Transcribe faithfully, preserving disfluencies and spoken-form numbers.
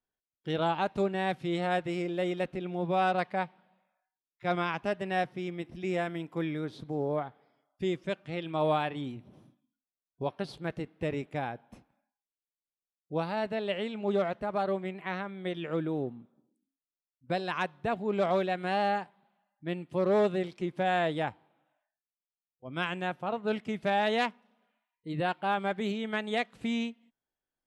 قراءتنا في هذه الليلة المباركة كما اعتدنا في مثلها من كل أسبوع في فقه المواريث وقسمة التركات، وهذا العلم يعتبر من أهم العلوم، بل عده العلماء من فروض الكفاية. ومعنى فرض الكفاية إذا قام به من يكفي